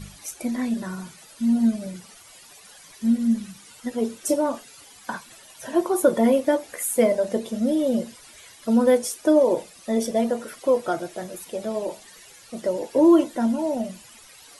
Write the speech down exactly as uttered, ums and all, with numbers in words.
してないな。うん。うん。なんか一番、あ、それこそ大学生の時に、友達と、私大学福岡だったんですけど、えっと、大分の